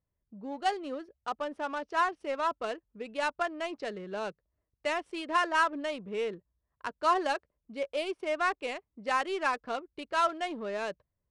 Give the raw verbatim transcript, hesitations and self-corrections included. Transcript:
Google news अपन समाचार सेवा पर विज्ञापन नहि चलेलक, तेँ सीधा लाभ नहि भेल आ कहलक जे एहि सेवाकेँ जारी राखब टिकाउ नहि होयत।